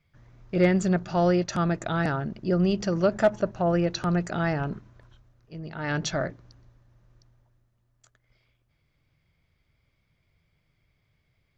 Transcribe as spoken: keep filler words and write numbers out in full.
It ends in a polyatomic ion. You'll need to look up the polyatomic ion in the ion chart.